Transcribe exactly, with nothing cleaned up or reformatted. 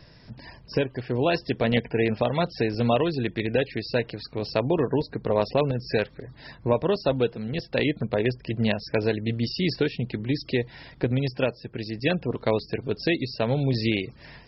Церковь и власти, по некоторой информации, заморозили передачу Исаакиевского собора Русской Православной Церкви. Вопрос об этом не стоит на повестке дня, сказали би би си источники, близкие к администрации президента, в руководстве эр бэ цэ и в самом музее.